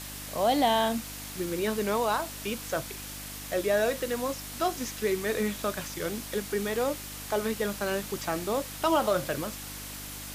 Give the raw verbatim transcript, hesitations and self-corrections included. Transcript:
Hola. Bienvenidos de nuevo a Pizza Fix. El día de hoy tenemos dos disclaimers en esta ocasión. El primero, tal vez ya lo estarán escuchando, estamos las dos enfermas.